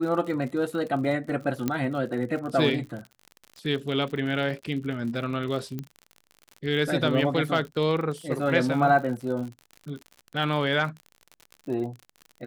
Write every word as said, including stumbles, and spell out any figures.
fue uno que metió eso de cambiar entre personajes, ¿no? De tener este protagonista. Sí, sí, fue la primera vez que implementaron algo así. Yo creo que ese también fue el factor sorpresa. Eso llamó más la atención. La novedad. Sí.